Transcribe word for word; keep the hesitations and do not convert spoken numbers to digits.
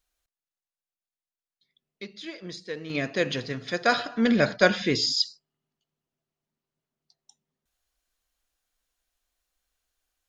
It-triq mistennija terġa' tinfetaħ mill-aktar fis.